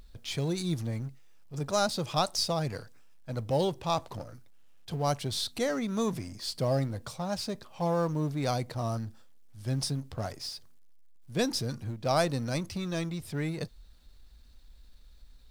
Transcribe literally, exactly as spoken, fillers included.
a chilly evening with a glass of hot cider and a bowl of popcorn to watch a scary movie starring the classic horror movie icon Vincent Price. Vincent, who died in nineteen ninety-three